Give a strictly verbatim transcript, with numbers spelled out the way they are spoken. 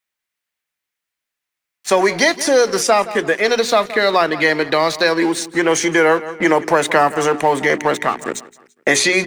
So we get to the South, the end of the South Carolina game, and Dawn Staley was, you know, she did her, you know, press conference, her post-game press conference, and she